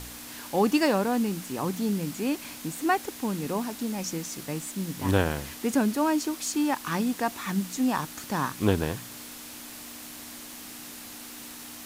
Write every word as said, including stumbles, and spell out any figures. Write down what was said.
어디가 열었는지 어디 있는지 이 스마트폰으로 확인하실 수가 있습니다. 네. 근데 전종환 씨 혹시 아이가 밤중에 아프다. 네네.